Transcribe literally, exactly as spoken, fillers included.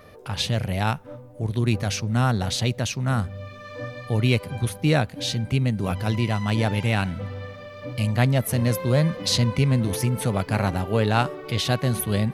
haserrea, urduritasuna, lasaitasuna, horiek guztiak sentimenduak aldira maila berean. Engainatzen ez duen sentimendu zintzo bakarra dagoela esaten zuen